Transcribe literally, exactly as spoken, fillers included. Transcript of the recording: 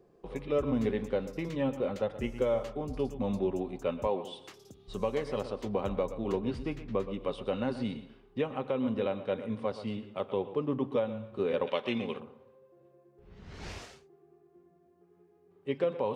Fiedler mengirimkan timnya ke Antartika untuk memburu ikan paus sebagai salah satu bahan baku logistik bagi pasukan Nazi yang akan menjalankan invasi atau pendudukan ke Eropa Timur. Ikan paus